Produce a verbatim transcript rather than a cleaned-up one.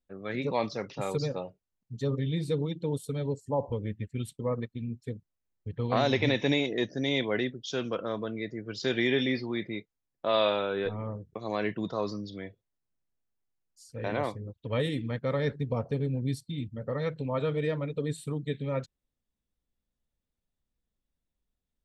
वही जब कॉन्सेप्ट था उस समय उसका। जब रिलीज जब हुई तो उस समय वो फ्लॉप हो गई थी, फिर उसके बाद लेकिन फिर हिट हो गई हाँ लेकिन मूवी। इतनी इतनी बड़ी पिक्चर बन गई थी, फिर से री रिलीज हुई थी आ, हाँ हमारे टू थाउजेंड्स में। सही है बात, ना। सही बात। तो भाई मैं कह रहा हूँ इतनी बातें हुई मूवीज की, मैं कह रहा हूँ यार तुम आ जाओ मेरे यहाँ, मैंने तो अभी शुरू किया, तुम्हें आज